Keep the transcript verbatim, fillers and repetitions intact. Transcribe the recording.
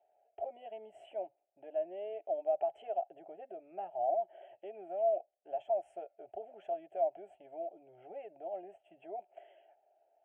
Première émission de l'année, on va partir du côté de Maran et nous avons la chance pour vous, chers auditeurs, en plus, ils vont nous jouer dans les studios.